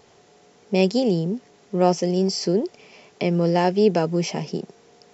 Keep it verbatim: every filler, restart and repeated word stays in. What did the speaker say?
Maggie Lim Rosaline Soon and Moulavi Babu Sahib